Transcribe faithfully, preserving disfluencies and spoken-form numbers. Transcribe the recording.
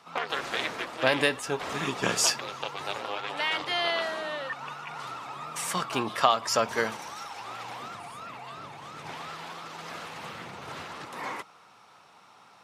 Bandit. Yes. Bandit. Fucking cocksucker.